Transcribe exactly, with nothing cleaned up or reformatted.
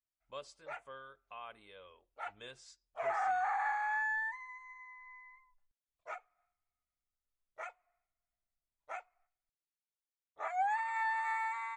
Bustin' Fur Audio, Miss Pussy.